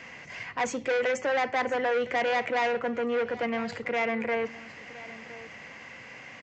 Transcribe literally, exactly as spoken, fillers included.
Así que el resto de la tarde lo dedicaré a crear el contenido que tenemos que crear en redes.